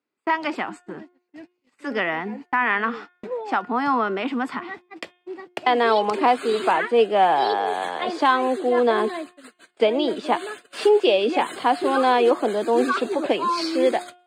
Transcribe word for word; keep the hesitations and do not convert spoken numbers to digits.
三个小时，四个人。当然了，小朋友们没什么踩。现在呢，我们开始把这个香菇呢整理一下，清洁一下。他说呢，有很多东西是不可以吃的。